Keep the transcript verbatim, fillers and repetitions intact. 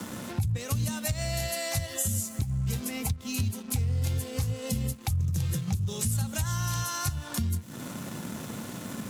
pero ya ves que me equivoqué. Todo el mundo sabrá